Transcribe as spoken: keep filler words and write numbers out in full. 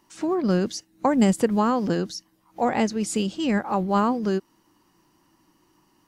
for loops or nested while loops, or as we see here, a while loop.